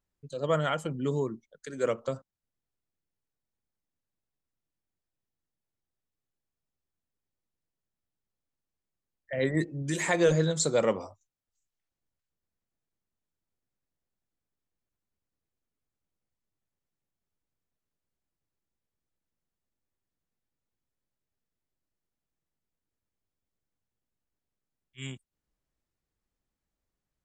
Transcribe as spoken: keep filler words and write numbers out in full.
انت طبعا عارف البلو هول، اكيد جربتها. يعني دي دي الحاجه الوحيده اللي نفسي اجربها. مم.